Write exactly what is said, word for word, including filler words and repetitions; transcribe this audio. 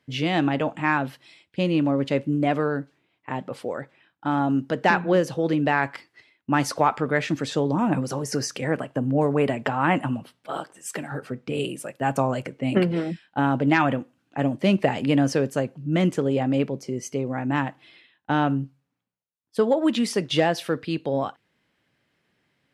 gym. I don't have pain anymore, which I've never had before. Um, but that mm-hmm. was holding back my squat progression for so long. I was always so scared. Like the more weight I got, I'm like, fuck, this is going to hurt for days. Like that's all I could think. Mm-hmm. Uh, but now I don't, I don't think that, you know, so it's like mentally I'm able to stay where I'm at. Um, so what would you suggest for people?